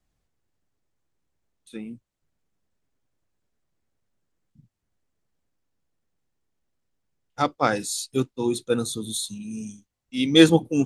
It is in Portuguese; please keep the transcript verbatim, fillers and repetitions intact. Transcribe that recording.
Sim. Rapaz, eu tô esperançoso sim. E mesmo com